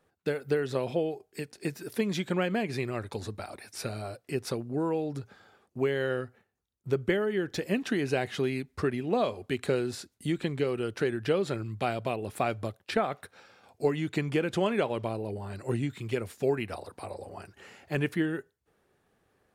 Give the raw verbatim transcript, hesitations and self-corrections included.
there there's a whole it's it's things you can write magazine articles about. It's a it's a world where the barrier to entry is actually pretty low because you can go to Trader Joe's and buy a bottle of five buck Chuck, or you can get a twenty dollar bottle of wine, or you can get a forty dollar bottle of wine. And if you're